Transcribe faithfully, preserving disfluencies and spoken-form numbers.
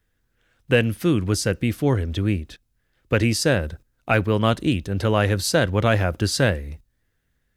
Then food was set before him to eat. But he said, I will not eat until I have said what I have to say.